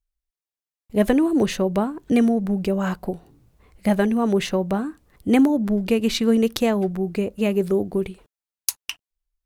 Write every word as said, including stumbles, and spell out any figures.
Gathoni wa Mũcomba nĩ mũmbunge waku. Gathoni wa Mũcomba nĩ mũmbunge gĩcigo-inĩ kĩa ũmbunge gĩa Gĩthũngũri.